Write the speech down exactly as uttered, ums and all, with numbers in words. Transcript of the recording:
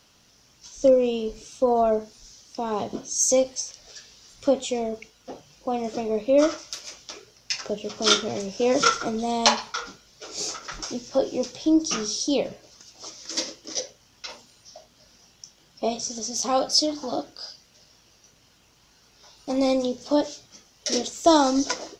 three, four, five, six. Put your pointer finger here. Put your pointer finger here, and then you put your pinky here. Okay, so this is how it should look. And then you put your thumb